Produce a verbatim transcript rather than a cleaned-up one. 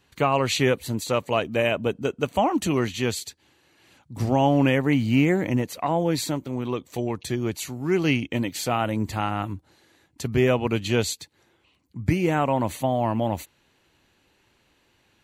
scholarships and stuff like that. But the, the farm tour is just grown every year, and it's always something we look forward to. It's really an exciting time to be able to just be out on a farm, on a